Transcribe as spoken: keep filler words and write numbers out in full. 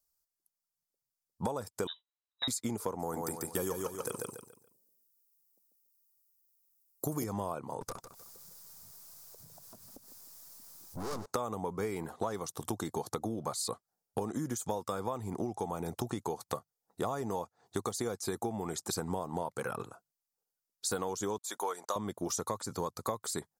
Valehtelu, disinformointi ja johtelu. Kuvia maailmalta. Guantanamo Bayn laivastotukikohta Kuubassa on Yhdysvaltain vanhin ulkomainen tukikohta ja ainoa, joka sijaitsee kommunistisen maan maaperällä. Se nousi otsikoihin tammikuussa kaksituhattakaksi